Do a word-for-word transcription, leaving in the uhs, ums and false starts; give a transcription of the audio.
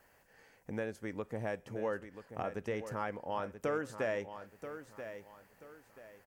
And then as we look ahead toward uh, the daytime on Thursday, on Thursday, on Thursday.